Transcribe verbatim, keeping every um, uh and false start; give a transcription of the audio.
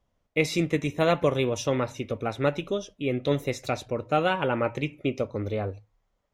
Es sintetizada por ribosomas citoplasmáticos y entonces transportada a la matriz mitocondrial.